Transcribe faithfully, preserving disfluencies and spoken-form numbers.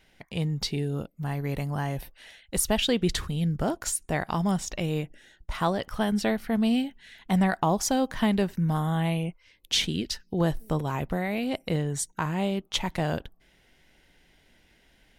into my reading life, especially between books. They're almost a palate cleanser for me. And they're also kind of my cheat with the library is I check out